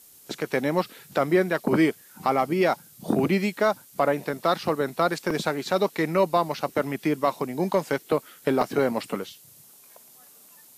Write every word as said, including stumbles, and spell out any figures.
es que tenemos también de acudir a la vía jurídica para intentar solventar este desaguisado que no vamos a permitir bajo ningún concepto en la ciudad de Móstoles.